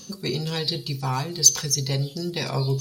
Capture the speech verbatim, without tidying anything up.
beinhaltet die Wahl des Präsidenten der Europäischen